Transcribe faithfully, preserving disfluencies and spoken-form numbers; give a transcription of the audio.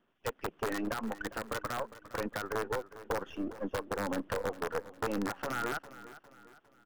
es que tengamos que estar preparados frente al riesgo por si en cualquier momento ocurre. En la zona